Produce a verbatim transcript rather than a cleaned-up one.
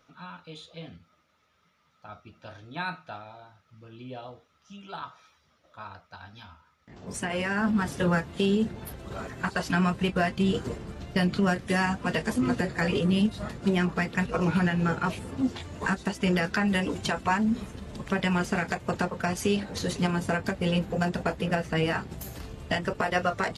A S N. Tapi ternyata beliau kilaf katanya. Saya Mas Dewati atas nama pribadi dan keluarga pada kesempatan kali ini menyampaikan permohonan maaf atas tindakan dan ucapan kepada masyarakat Kota Bekasi, khususnya masyarakat di lingkungan tempat tinggal saya, dan kepada Bapak